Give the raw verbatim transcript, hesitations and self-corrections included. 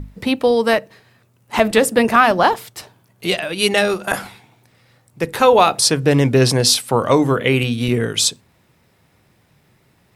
people that have just been kind of left. Yeah, you know, the co-ops have been in business for over eighty years.